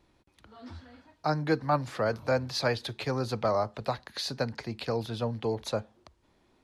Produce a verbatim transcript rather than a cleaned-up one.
Angered Manfred then decides to kill Isabella, but accidentally kills his own daughter.